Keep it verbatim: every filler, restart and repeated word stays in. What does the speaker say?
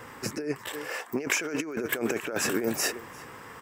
nie przechodziły do piątej klasy, więc